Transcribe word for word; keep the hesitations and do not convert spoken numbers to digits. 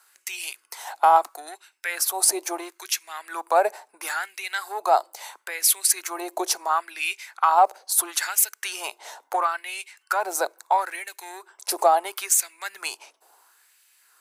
आपको पैसों से जुड़े कुछ मामलों पर ध्यान देना होगा। पैसों से जुड़े कुछ मामले आप सुलझा सकती हैं। पुराने कर्ज और ऋण को चुकाने के संबंध में